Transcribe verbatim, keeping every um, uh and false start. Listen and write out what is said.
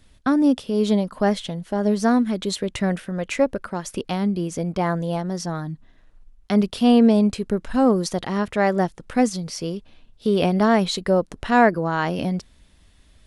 On the occasion in question, Father Zam had just returned from a trip across the Andes and down the Amazon, and came in to propose that after I left the presidency, he and I should go up the Paraguay and